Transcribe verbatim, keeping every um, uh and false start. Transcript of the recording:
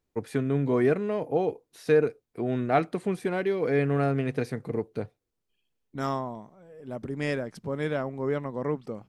corrupción de un gobierno o ser un alto funcionario en una administración corrupta. No, eh, la primera, exponer a un gobierno corrupto.